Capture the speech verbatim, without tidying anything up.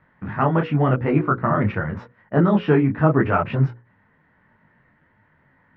how much you want to pay for car insurance, and they'll show you coverage options